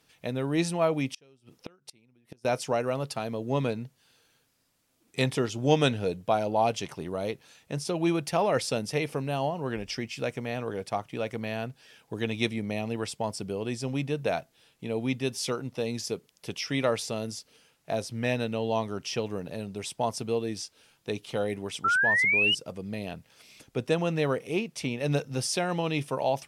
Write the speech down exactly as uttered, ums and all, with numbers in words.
And the reason why we chose thirteen, because that's right around the time a woman enters womanhood biologically, right? And so we would tell our sons, hey, from now on, we're going to treat you like a man. We're going to talk to you like a man. We're going to give you manly responsibilities. And we did that. You know, we did certain things to, to treat our sons as men and no longer children. And the responsibilities they carried were responsibilities of a man. But then when they were eighteen, and the, the ceremony for all three